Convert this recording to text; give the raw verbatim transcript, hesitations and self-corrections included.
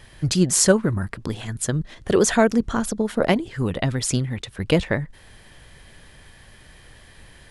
indeed so remarkably handsome that it was hardly possible for any who had ever seen her to forget her.